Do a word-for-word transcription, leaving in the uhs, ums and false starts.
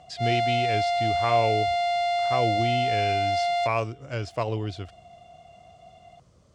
maybe as to how how we as father, as followers of